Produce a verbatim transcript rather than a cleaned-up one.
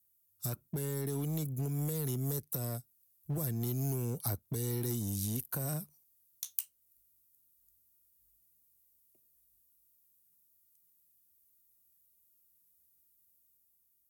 Àpẹẹrẹ onígun mẹ́rin mẹ́ta wà nínú àpẹẹrẹ ìyíká.